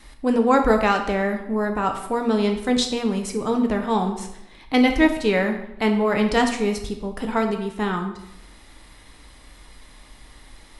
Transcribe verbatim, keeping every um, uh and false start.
When the war broke out, there were about four million French families who owned their homes, and the thriftier and more industrious people could hardly be found.